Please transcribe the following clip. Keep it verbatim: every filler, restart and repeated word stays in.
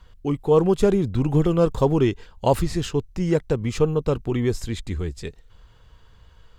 ওই কর্মচারীর দুর্ঘটনার খবরে অফিসে সত্যিই একটা বিষণ্ণতার পরিবেশ সৃষ্টি হয়েছে।